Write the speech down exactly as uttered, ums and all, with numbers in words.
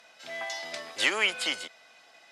じゅういちじ。